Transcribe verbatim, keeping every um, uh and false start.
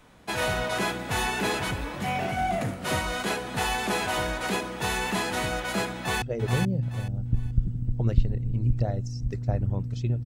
Ben je, uh, omdat je in die tijd de kleine Holland Casino